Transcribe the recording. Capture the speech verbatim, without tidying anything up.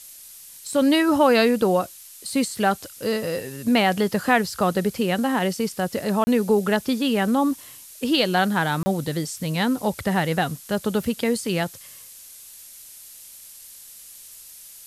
Så nu har jag ju då sysslat eh, med lite självskadebeteende här i sista. Jag har nu googlat igenom hela den här modevisningen och det här eventet. Och då fick jag ju se att